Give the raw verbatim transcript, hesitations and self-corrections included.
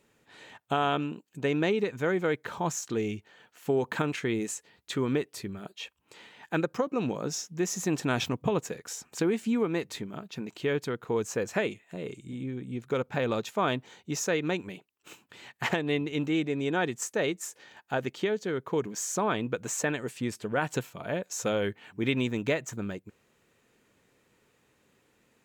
Um, they made it very, very costly for countries to emit too much. And the problem was, this is international politics. So if you emit too much and the Kyoto Accord says, hey, hey, you, you've got to pay a large fine, you say, make me. And in, indeed, in the United States, uh, the Kyoto Accord was signed, but the Senate refused to ratify it. So we didn't even get to the make me.